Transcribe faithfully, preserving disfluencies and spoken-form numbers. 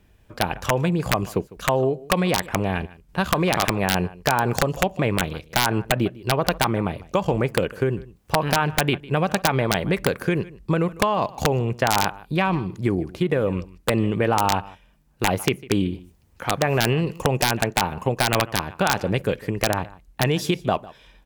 อากาศเขาไม่มีความสุขเขาก็ไม่อยากทำงานถ้าเขาไม่อยากทำงานการค้นพบใหม่ๆการประดิษฐ์นวัตกรรมใหม่ๆก็คงไม่เกิดขึ้นพอการประดิษฐ์นวัตกรรมใหม่ๆไม่เกิดขึ้นมนุษย์ก็คงจะย่ำอยู่ที่เดิมเป็นเวลาหลายสิบปีดังนั้นโครงการต่างๆโครงการอวกาศก็อาจจะไม่เกิดขึ้นก็ได้อันนี้คิดแบบ